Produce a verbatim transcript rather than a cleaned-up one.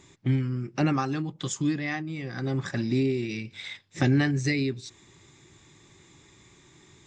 أمم، انا معلمه التصوير، يعني انا مخليه فنان زيي بس.